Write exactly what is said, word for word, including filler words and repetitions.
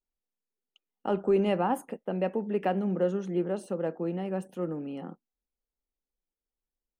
El cuiner basc també ha publicat nombrosos llibres sobre cuina i gastronomia.